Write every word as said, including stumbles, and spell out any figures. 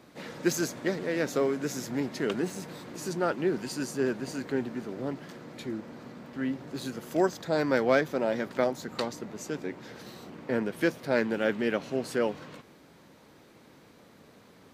This is yeah yeah yeah. So this is me too. This is this is not new. This is uh, this is going to be the one, two, three. This is the fourth time my wife and I have bounced across the Pacific, and the fifth time that I've made a wholesale